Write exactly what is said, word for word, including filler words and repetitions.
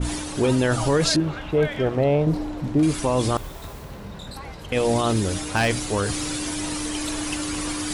When their horses shake their manes, dew falls on, hail on the high fort.